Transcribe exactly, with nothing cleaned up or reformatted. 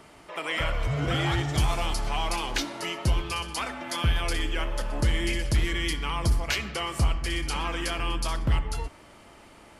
ਤੇਰੇ ਨਾਲ ਫਰੈਂਡਾਂ ਸਾਡੇ ਨਾਲ ਯਾਰਾਂ ਦਾ ਕੱਟ